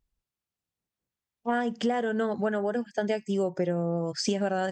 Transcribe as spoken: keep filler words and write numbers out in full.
Ay, claro, no. Bueno, Boro es bastante activo, pero sí es verdad